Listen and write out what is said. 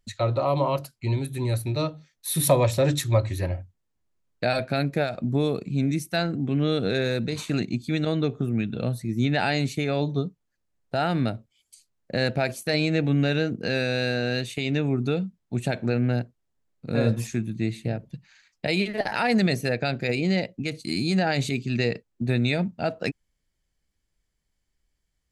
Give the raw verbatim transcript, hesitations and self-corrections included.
çıkardı ama artık günümüz dünyasında su savaşları çıkmak üzere. Ya kanka bu Hindistan bunu beş yıl iki bin on dokuz muydu on sekiz yine aynı şey oldu. Tamam mı? E, Pakistan yine bunların e, şeyini vurdu. Uçaklarını e, Evet. düşürdü diye şey yaptı. Ya yine aynı mesele kanka. Yine geç, yine aynı şekilde dönüyor. Hatta